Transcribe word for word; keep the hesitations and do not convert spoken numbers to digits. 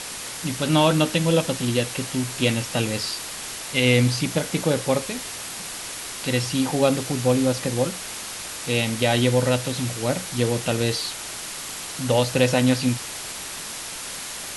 Y pues no, no tengo la facilidad que tú tienes tal vez. Em, sí practico deporte, crecí jugando fútbol y básquetbol. Em, ya llevo rato sin jugar, llevo tal vez dos, tres años sin